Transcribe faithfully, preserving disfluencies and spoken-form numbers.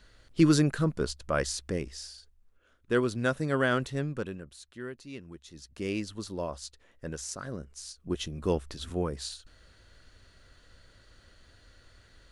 He was encompassed by space. There was nothing around him but an obscurity in which his gaze was lost, and a silence which engulfed his voice.